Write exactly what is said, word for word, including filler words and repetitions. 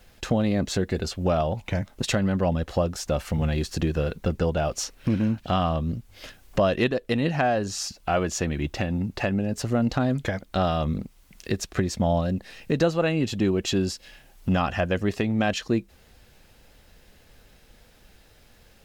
twenty amp circuit as well. Okay. I was trying to remember all my plug stuff from when I used to do the, the build outs. Mm-hmm. Um, but it, and it has, I would say maybe ten, ten minutes of runtime. Okay. Um, it's pretty small and it does what I need to do, which is not have everything magically